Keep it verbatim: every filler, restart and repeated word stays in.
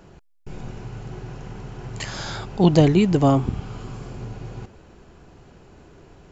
удали два